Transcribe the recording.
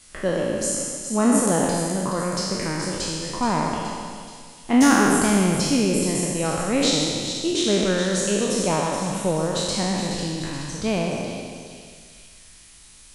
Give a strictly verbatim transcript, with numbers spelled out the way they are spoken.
verbs, when selected them according to the kinds of tea required. And notwithstanding the tediousness of the operation, each laborer is able to gather from four to ten or fifteen pounds a day.